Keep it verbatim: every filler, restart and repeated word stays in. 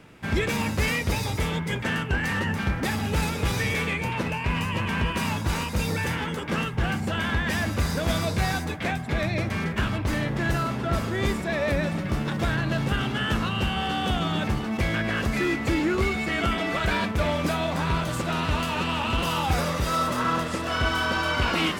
You know I came from a broken family, never learned the meaning of love. Hopped around the countryside, no one was there to catch me. I've been picking up the pieces, I finally found my heart. I got to, to use it on, but I don't know how to start. I don't know how to start. I need